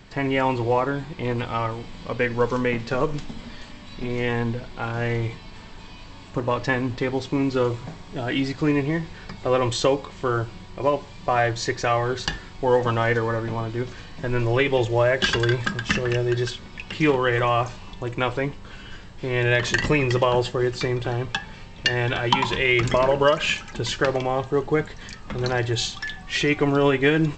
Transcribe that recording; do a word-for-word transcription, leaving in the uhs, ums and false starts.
ten gallons of water in a, a big Rubbermaid tub, and I put about ten tablespoons of uh, Easy Clean in here. I let them soak for about five, six hours or overnight or whatever you want to do. And then the labels will actually, I'll show you, they just peel right off like nothing. And it actually cleans the bottles for you at the same time. And I use a bottle brush to scrub them off real quick. And then I just shake them really good.